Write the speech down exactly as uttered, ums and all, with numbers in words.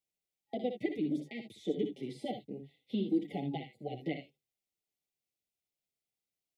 But Pippi was absolutely certain he would come back one day.